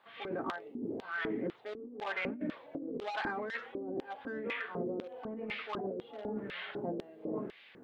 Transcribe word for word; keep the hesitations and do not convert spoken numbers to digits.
for the Army. Um, it's very rewarding. A lot of hours, a lot of effort, a lot of planning and coordination, and then